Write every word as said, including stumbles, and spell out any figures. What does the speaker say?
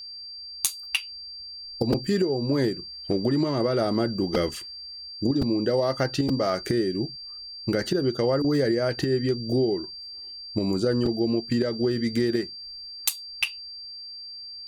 Omupiira omweru ogulimu amabala amaddugavu guli munda w'akatimba akeeru nga kirabika waliwo yali ateebye ggoolo mu muzannyo gw'omupiira gw'ebigere.